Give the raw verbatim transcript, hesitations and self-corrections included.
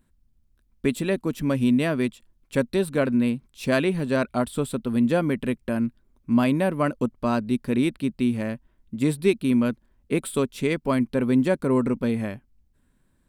ਪਿਛਲੇ ਕੁਝ ਮਹੀਨਿਆਂ ਵਿੱਚ ਛੱਤੀਸਗੜ੍ਹ ਨੇ ਛਿਆਲੀ ਹਜ਼ਾਰ ਅੱਠ ਸੌ ਸਤਵੰਜਾ ਮੀਟ੍ਰਿਕ ਟਨ ਮਾਈਨਰ ਵਣ ਉਤਪਾਦ ਦੀ ਖ਼ਰੀਦ ਕੀਤੀ ਹੈ, ਜਿਸ ਦੀ ਕੀਮਤ ਇੱਕ ਸੌ ਛੇ ਪੋਇੰਟ ਤਿਰਵੰਜਾ ਕਰੋੜ ਰੁਪਏ ਹੈ।